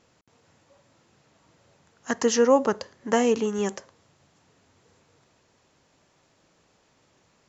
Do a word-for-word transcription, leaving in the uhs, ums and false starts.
а ты же робот да или нет